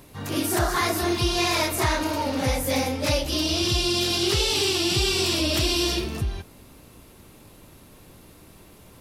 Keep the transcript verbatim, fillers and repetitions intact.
بی تو خزونی تموم زندگی.